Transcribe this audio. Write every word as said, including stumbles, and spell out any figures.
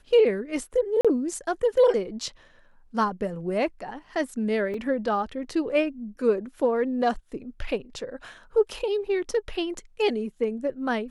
Here is the news of the village. La Belle Hueca has married her daughter to a good-for-nothing painter, who came here to paint anything that might